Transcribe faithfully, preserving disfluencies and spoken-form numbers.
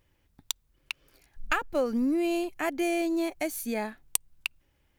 Apel nyui aɖee nye esia.